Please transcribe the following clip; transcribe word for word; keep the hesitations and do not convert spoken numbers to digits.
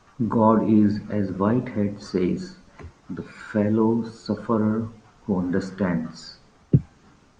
God is, as Whitehead says, the fellow-sufferer who understands.